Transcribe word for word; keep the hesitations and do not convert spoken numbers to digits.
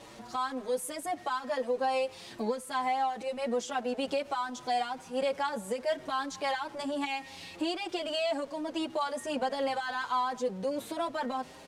खान गुस्से से पागल हो गए। गुस्सा है ऑडियो में बुशरा बीबी के पांच कैरात हीरे का जिक्र पांच कैरात नहीं है। हीरे के लिए हुकूमती पॉलिसी बदलने वाला आज दूसरों पर बहुत